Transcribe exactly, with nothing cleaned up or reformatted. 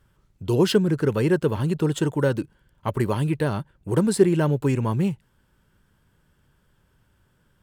தோஷம் இருக்குற வைரத்த வாங்கி தொலைச்சிறக் கூடாது, அப்படி வாங்கிட்டா உடம்பு சரியில்லாம போயிருமாமே.